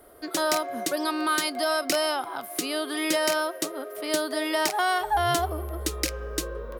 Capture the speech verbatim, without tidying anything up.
Up, ring on my doorbell. I feel the love, feel the love.